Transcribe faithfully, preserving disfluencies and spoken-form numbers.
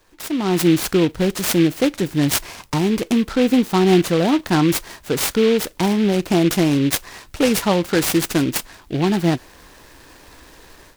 maximising school purchasing effectiveness and improving financial outcomes for schools and their canteens. Please hold for assistance. One of our